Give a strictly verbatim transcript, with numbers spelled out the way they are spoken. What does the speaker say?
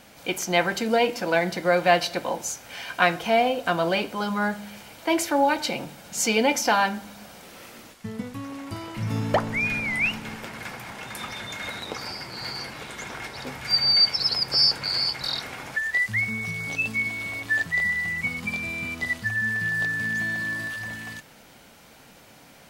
It's never too late to learn to grow vegetables. I'm Kay, I'm a late bloomer. Thanks for watching. See you next time.